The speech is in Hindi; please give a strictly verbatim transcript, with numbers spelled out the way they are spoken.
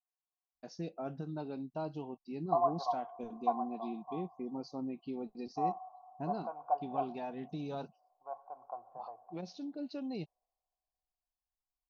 ऐसे अर्धनग्नता जो होती है ना समझ वो रहा स्टार्ट हूँ, कर दिया समझ उन्होंने रहा रील हूँ, हाँ। पे फेमस होने की वजह से, हाँ, है ना, वेस्टर्न कि कल्चर, वल्गैरिटी और वेस्टर्न कल्चर है। वेस्टर्न कल्चर नहीं,